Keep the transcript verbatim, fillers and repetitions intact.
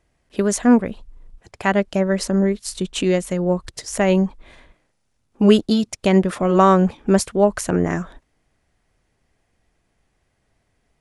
He was hungry, but Kadok gave her some roots to chew as they walked, saying, "We eat again before long, must walk some now."